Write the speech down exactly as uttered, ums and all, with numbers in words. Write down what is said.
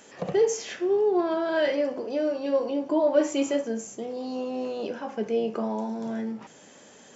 that's true what you you you you go overseas just to sleep half a day gone